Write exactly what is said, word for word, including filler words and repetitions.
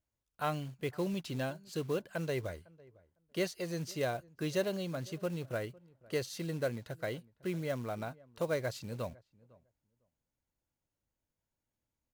आं बेखौ मिथिना जोबोद आन्दायबाय। गेस एजेन्सिया गैजारोङै मानसिफोरनिफ्राय गेस सिलिन्डारनि थाखाय प्रिमियाम लाना थगायगासिनो दं।